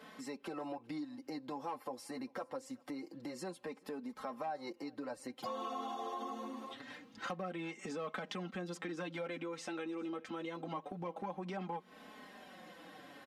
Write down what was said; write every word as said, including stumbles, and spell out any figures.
et que le mobile est de renforcer les capacités des inspecteurs du travail et de la sécurité. Habari za wakati mpenzi msikilizaji wa Radio Isanganiro, ni matumaini yangu makubwa kuwa hujambo